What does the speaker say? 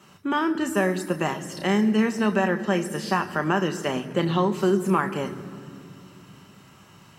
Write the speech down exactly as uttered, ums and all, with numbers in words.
Mom deserves the best, and there's no better place to shop for Mother's Day than Whole Foods Market.